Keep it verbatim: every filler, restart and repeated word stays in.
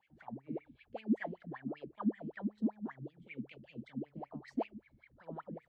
trọng嘅，經濟同埋貿易關係當中扮演住極其重要嘅角色。佢話：佢哋